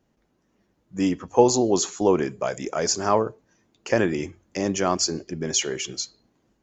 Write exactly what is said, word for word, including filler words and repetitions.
The proposal was floated by the Eisenhower, Kennedy, and Johnson administrations.